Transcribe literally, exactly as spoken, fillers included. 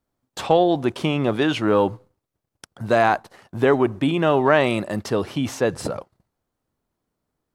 told the king of Israel that there would be no rain until he said so.